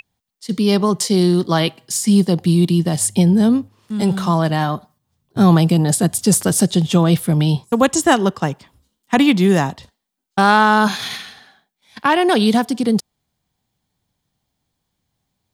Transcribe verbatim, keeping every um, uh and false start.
to be able to like see the beauty that's in them mm-hmm. and call it out. Oh my goodness, that's just that's such a joy for me. So what does that look like? How do you do that? Uh, I don't know. You'd have to get into